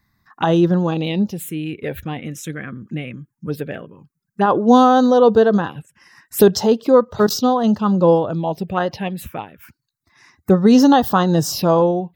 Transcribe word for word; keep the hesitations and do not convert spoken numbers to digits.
I even went in to see if my Instagram name was available. That one little bit of math. So take your personal income goal and multiply it times five. The reason I find this so